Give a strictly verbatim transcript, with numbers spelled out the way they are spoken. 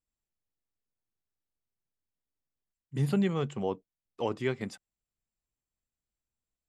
민서님은 좀 어, 어디가 괜찮?